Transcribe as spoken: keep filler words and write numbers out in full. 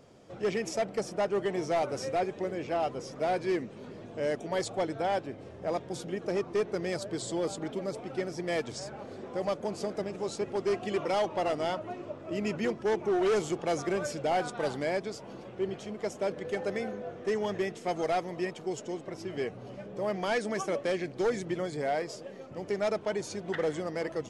E a gente sabe que a cidade organizada, a cidade planejada, a cidade é, com mais qualidade, ela possibilita reter também as pessoas, sobretudo nas pequenas e médias. Então é uma condição também de você poder equilibrar o Paraná, inibir um pouco o êxodo para as grandes cidades, para as médias, permitindo que a cidade pequena também tenha um ambiente favorável, um ambiente gostoso para se ver. Então é mais uma estratégia de dois bilhões de reais, não tem nada parecido no Brasil e na América do Sul.